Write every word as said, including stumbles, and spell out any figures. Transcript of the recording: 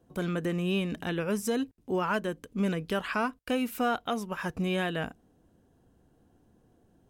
المدنيين العزل وعدد من الجرحى. كيف أصبحت نيالا؟